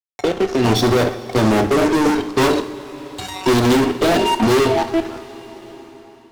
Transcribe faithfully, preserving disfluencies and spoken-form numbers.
es reconocido como producto químico de